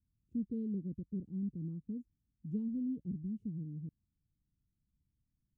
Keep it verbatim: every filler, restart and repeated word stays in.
چونکہ لغت قرآن کا ماخذ جاہلی عربی شاعری ہے۔